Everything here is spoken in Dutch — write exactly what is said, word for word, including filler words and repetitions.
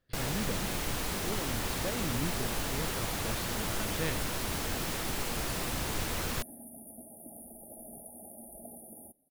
Genieten door een twee minuten veerkrachttest te laten zetten.